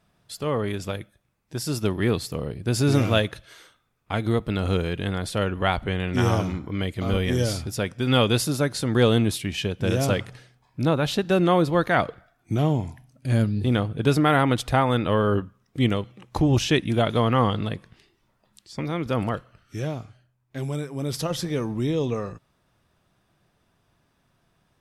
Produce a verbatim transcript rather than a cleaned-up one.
story is like, this is the real story. This isn't yeah. like I grew up in the hood and I started rapping and yeah. now I'm making millions. Uh, yeah. It's like, no, this is like some real industry shit that yeah. it's like, no, that shit doesn't always work out. No. And you know, it doesn't matter how much talent or, you know, cool shit you got going on. Like sometimes it doesn't work. Yeah. And when it when it starts to get real or